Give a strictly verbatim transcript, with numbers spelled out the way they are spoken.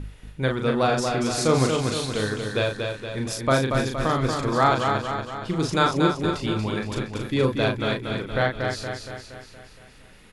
Nevertheless, he was so much disturbed that, in spite of his promise to Roger, he was not with the team when it took the field that night for the practice.